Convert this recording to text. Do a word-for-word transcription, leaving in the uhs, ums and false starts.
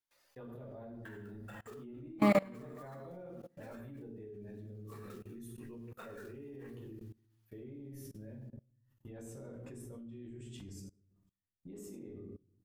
É o trabalho dele, né? E ele, é. ele acaba, é a vida dele, né? Ele estudou para fazer, o que ele fez, né? E essa questão de justiça. E esse,